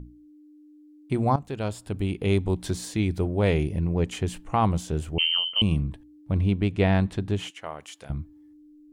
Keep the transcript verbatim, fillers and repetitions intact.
He wanted us to be able to see the way in which his promises were redeemed when he began to discharge them.